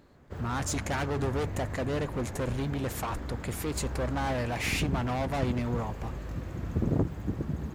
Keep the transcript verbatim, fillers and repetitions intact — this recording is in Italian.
Ma a Chicago dovette accadere quel terribile fatto che fece tornare la scimanova in Europa.